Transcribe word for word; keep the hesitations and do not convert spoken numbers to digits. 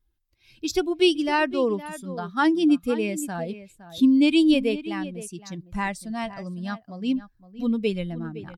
İşte bu bilgiler doğrultusunda hangi niteliğe sahip, kimlerin yedeklenmesi için personel alımı yapmalıyım, bunu belirlemem lazım.